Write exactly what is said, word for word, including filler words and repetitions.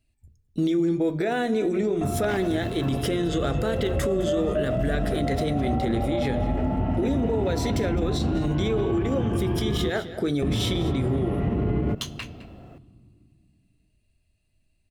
Ni wimbo gani uliomfanya Eddy Kenzo apate tuzo la Black Entertainment Television? Wimbo wa City ya Lost ndio uliomfikisha kwenye ushindi huu.